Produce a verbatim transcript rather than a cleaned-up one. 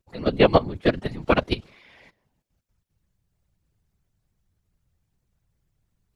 Tengo temas mucha atención para ti.